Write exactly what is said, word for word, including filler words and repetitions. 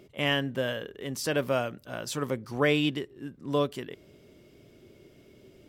and the instead of a, a sort of a grayed look, it